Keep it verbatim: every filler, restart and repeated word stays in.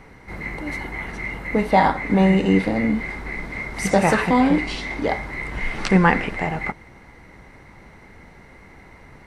Without me even specifying? Yeah. We might pick that up.